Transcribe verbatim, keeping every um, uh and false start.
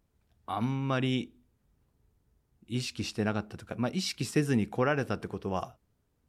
あんまり意識してなかったとか、まあ意識せずに来られたってことは